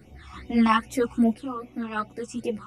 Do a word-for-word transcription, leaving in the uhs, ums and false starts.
নাক, চোখ, মুখে রক্ত ছিটে